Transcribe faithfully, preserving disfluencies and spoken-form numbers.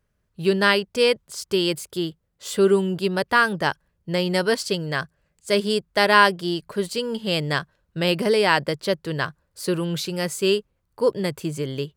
ꯌꯨꯅꯥꯏꯇꯦꯗ ꯁ꯭ꯇꯦꯠꯁꯀꯤ ꯁꯨꯔꯨꯡꯒꯤ ꯃꯇꯥꯡꯗ ꯅꯩꯅꯕꯁꯤꯡꯅ ꯆꯍꯤ ꯇꯔꯥꯒꯤ ꯈꯨꯖꯤꯡ ꯍꯦꯟꯅ ꯃꯦꯘꯥꯂꯌꯥꯗ ꯆꯠꯇꯨꯅ ꯁꯨꯔꯨꯡꯁꯤꯡ ꯑꯁꯤ ꯀꯨꯞꯅ ꯊꯤꯖꯤꯜꯂꯤ꯫